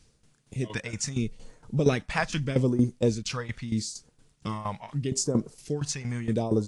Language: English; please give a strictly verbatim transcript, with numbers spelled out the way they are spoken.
hit okay. the eighteen. But like Patrick Beverley as a trade piece um, gets them fourteen million dollars